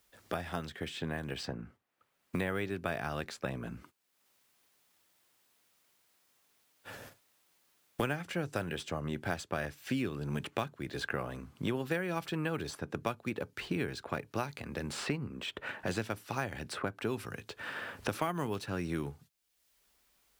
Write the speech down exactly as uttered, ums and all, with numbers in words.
by Hans Christian Andersen. Narrated by Alex Lehman. When after a thunderstorm you pass by a field in which buckwheat is growing, you will very often notice that the buckwheat appears quite blackened and singed, as if a fire had swept over it. The farmer will tell you,